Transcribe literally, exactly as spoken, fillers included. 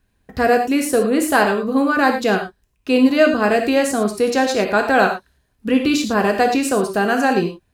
ठारांतली सगळीं सार्वभौम राज्यां केंद्रीय भारतीय संस्थेच्या शेकातळा ब्रिटीश भारताचीं संस्थानां जालीं.